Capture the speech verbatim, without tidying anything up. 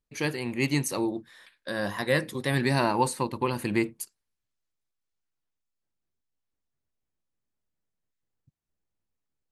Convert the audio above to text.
شويه انجريدينتس او آه، حاجات وتعمل بيها وصفه وتاكلها في البيت.